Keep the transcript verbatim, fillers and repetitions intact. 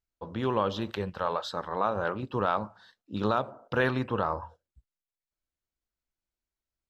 biològic entre la serralada litoral i la prelitoral.